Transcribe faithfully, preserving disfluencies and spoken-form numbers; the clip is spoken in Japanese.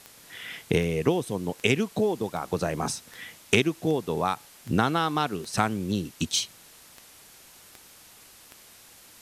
えー、ローソンの L コードがございます。 L コードはななまるさんにいち